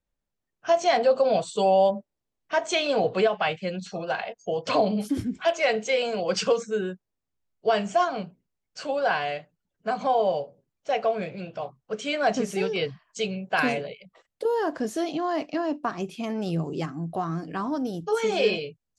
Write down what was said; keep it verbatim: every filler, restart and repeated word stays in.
他竟然就跟我说，他建议我不要白天出来活动，他竟然建议我就是晚上出来，然后在公园运动。我听了其实有点惊呆了耶。对啊，可是因为因为白天你有阳光，然后你对